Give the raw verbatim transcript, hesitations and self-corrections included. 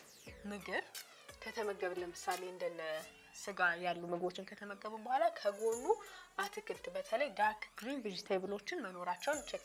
ምግብ ከተመገብ ለምሳሌ እንደነ ስጋ ያሉ ምግቦችን ከተመገቡ በኋላ ከጎኑ አትክልት በተለይ ዳርክ ግሪን ቬጂቴብሎችን መኖራቸውን ቼክ